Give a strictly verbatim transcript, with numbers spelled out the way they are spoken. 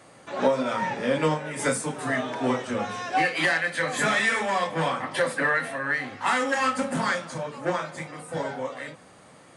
Hold on, you know me, a Supreme Court judge. Yeah, yeah, the judge. So you want one? I'm just the referee. I want to point out one thing before we go in.